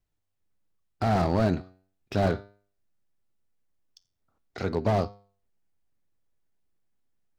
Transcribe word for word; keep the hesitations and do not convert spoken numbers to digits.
Ah, bueno, claro, recopado.